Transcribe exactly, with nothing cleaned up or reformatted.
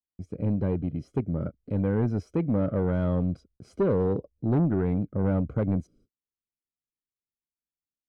to end diabetes stigma. And there is a stigma around, still lingering around pregnancy